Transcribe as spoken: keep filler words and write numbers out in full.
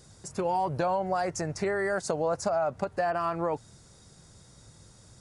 To all dome lights interior, so let's uh, put that on real quick.